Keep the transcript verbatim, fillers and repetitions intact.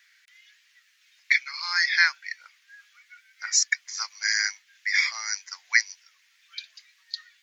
Can I help you? Asked the man behind the window.